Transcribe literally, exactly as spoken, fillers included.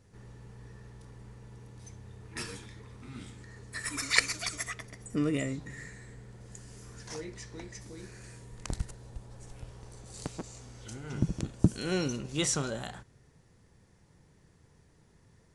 Look at him. Squeak, squeak, squeak. Mmm, mmm, get some of that.